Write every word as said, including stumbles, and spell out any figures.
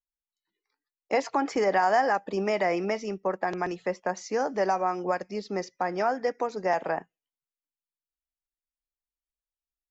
És considerada la primera i més important manifestació de l'avantguardisme espanyol de postguerra.